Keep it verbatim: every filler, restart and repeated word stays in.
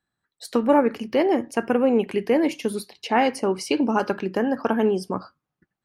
Стовбурові клітини – це первинні клітини, що зустрічаються у всіх багатоклітинних організмах.